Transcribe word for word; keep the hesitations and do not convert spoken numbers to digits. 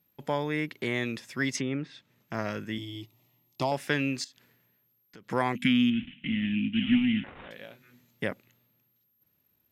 Football League and three teams, uh, the Dolphins, the Broncos, and the Giants. Uh, yeah. Yep.